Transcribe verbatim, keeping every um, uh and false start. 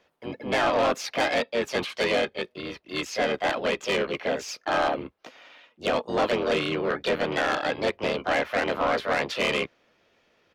No, well, it's kind of, it's interesting that it, you, you said it that way too, because um, you know, lovingly you were given uh, a nickname by a friend of ours, Ryan Cheney.